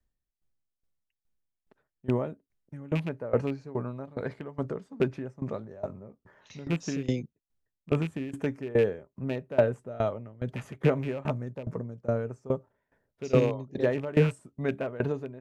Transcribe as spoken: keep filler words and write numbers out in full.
Igual, igual los metaversos sí se vuelven una... re- Es que los metaversos de hecho ya son realidad, ¿no? No sé si, Sí, no sé si viste que Meta está... Bueno, Meta se cambió a Meta por metaverso, sí, pero ya literal. hay varios metaversos en